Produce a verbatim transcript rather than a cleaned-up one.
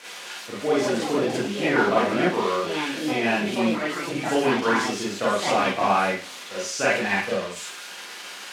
the poison is put into the ear by the Emperor, and he, he fully embraces his dark side by the second act of